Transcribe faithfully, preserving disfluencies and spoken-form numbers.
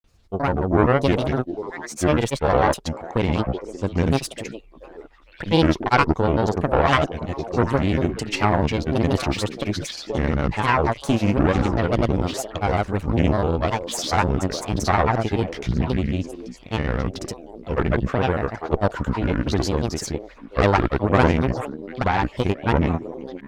Лагеря следует стараться with the ministry. Each article is provided with to challenges in the and how key regulations of renewal like science and society communities and a prayer of creative resiliency, like running by hate running.